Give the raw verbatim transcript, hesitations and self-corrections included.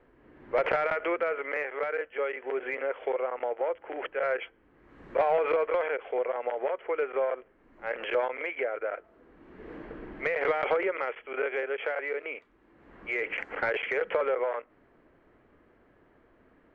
و تردد از محور جایگزین خرم‌آباد کوهدشت و آزادراه خرم‌آباد فلزال انجام می گردد. محورهای مسدود غیر شریانی: یک. هشکر طالقان،